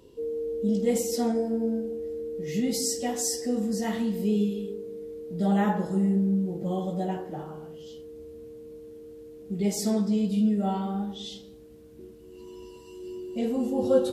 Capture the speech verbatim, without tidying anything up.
Il descend jusqu'à ce que vous arrivez dans la brume au bord de la plage. Vous descendez du nuage et vous vous retrouvez